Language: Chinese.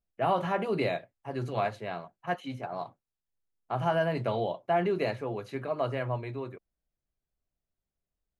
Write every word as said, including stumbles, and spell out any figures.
然后他六点他就做完实验了，他提前了，然后他在那里等我，但是六点的时候我其实刚到健身房没多久。